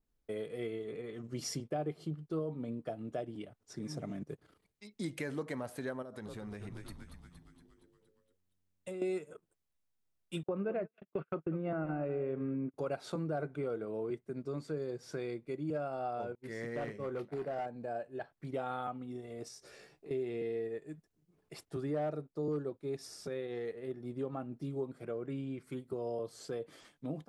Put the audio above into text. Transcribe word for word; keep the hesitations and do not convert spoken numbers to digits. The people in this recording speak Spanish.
eh, eh, visitar Egipto me encantaría, sinceramente. ¿Y, ¿Y qué es lo que más te llama la atención de Egipto? Eh, y cuando era chico yo tenía eh, corazón de arqueólogo, ¿viste? Entonces eh, quería okay. visitar todo lo que eran la, las pirámides, eh, estudiar todo lo que es eh, el idioma antiguo en jeroglíficos. Eh, me gusta